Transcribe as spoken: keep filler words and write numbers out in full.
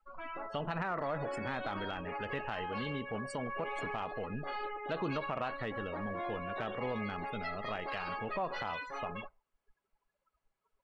สองพันห้าร้อยหกสิบห้า ตามเวลาในประเทศไทยวันนี้มีผมทรงพจน์สุภาผลและคุณนพรัตน์ชัยเฉลิมมงคลนะครับร่วมนำเสนอรายการหัวข้อข่าวสำ